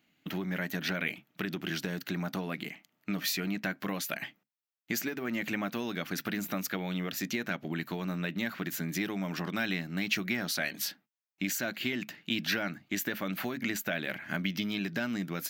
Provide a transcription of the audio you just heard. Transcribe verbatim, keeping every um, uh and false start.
умирать от жары, предупреждают климатологи. Но все не так просто. Исследование климатологов из Принстонского университета опубликовано на днях в рецензируемом журнале Nature Geoscience. Исаак Хельт и Джан и Стефан Фойглисталер объединили данные двадцати